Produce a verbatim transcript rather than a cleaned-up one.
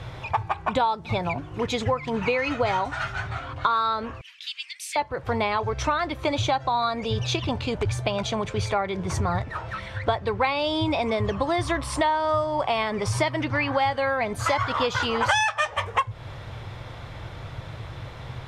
dog kennel, which is working very well. Um, keeping them separate for now. We're trying to finish up on the chicken coop expansion, which we started this month. But the rain and then the blizzard snow and the seven degree weather and septic issues